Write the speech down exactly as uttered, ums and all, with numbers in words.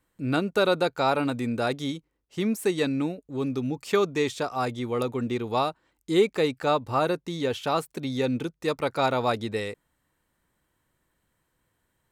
ನಂತರದ ಕಾರಣದಿಂದಾಗಿ, ಹಿಂಸೆಯನ್ನು ಒಂದು ಮುಖ್ಯೋದ್ದೇಶ ಆಗಿ ಒಳಗೊಂಡಿರುವ ಏಕೈಕ ಭಾರತೀಯ ಶಾಸ್ತ್ರೀಯ ನೃತ್ಯ ಪ್ರಕಾರವಾಗಿದೆ.